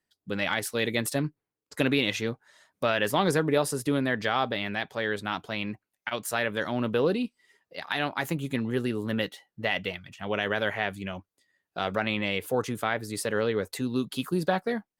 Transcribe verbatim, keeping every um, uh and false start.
when they isolate against him, it's going to be an issue. But as long as everybody else is doing their job and that player is not playing outside of their own ability, I don't. I think you can really limit that damage. Now, would I rather have, you know, uh, running a four two five, as you said earlier, with two Luke Kuechlys back there?